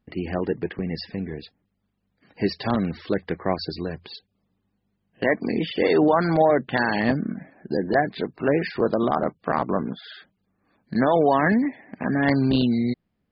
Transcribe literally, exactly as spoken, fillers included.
and he held it between his fingers. His tongue flicked across his lips. Let me say one more time that that's a place with a lot of problems. No one, and I mean